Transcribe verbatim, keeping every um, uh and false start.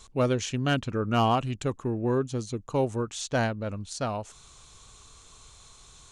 Whether she meant it or not, he took her words as a covert stab at himself.